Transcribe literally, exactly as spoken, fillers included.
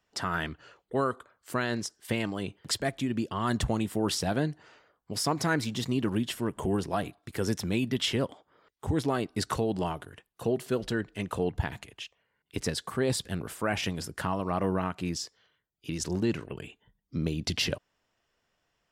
time, work, friends, family, expect you to be on twenty-four seven? Well, sometimes you just need to reach for a Coors Light because it's made to chill. Coors Light is cold lagered, cold filtered, and cold packaged. It's as crisp and refreshing as the Colorado Rockies. It is literally made to chill.